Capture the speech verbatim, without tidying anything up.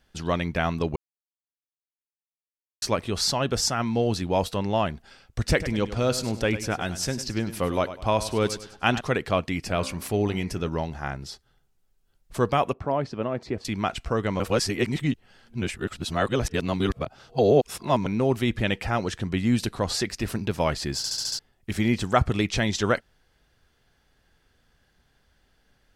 running down the It's like you're Cyber Sam Morsey whilst online, protecting your personal data and sensitive info like passwords and credit card details from falling into the wrong hands. For about the price of an I T F C match program of or NordVPN account which can be used across six different devices. If you need to rapidly change direct